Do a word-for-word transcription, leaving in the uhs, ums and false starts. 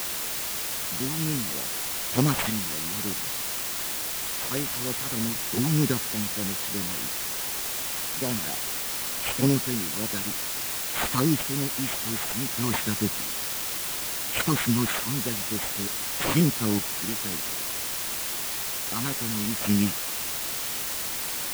道具にはそなたには言われる。財布はただの道具だったのかもしれない。だが人の手に渡り使う人の意志を信憑したとき、一つの存在として進化を繰り返す。あなたの意志に